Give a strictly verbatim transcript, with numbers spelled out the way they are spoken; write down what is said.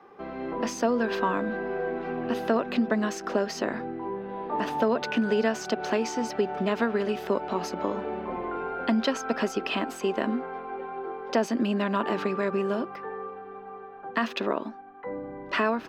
A solar farm. A thought can bring us closer. A thought can lead us to places we'd never really thought possible. And just because you can't see them, doesn't mean they're not everywhere we look. After all, powerful